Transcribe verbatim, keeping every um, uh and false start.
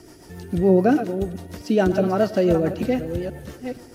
वो होगा, C answer हमारा सही होगा। ठीक है।